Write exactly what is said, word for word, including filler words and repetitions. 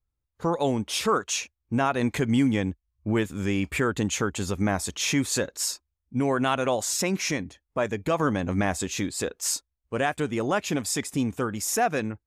her own church, not in communion with the Puritan churches of Massachusetts, nor not at all sanctioned by the government of Massachusetts. But after the election of sixteen thirty-seven,